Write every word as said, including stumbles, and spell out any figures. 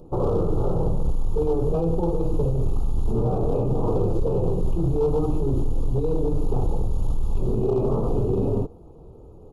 We are thankful this day. We are thankful this day to be able to be in this chapel. To be able to be in